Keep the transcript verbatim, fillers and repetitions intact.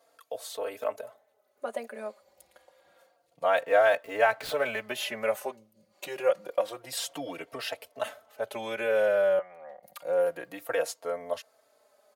også i fremtiden. Hva tenker du, Håkon? Nei, jeg, jeg er ikke så veldig bekymret for altså de store prosjektene. For jeg tror uh, de, de fleste